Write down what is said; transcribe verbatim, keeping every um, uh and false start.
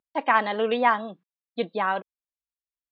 ราชการนะรู้หรือยังหยุดยาว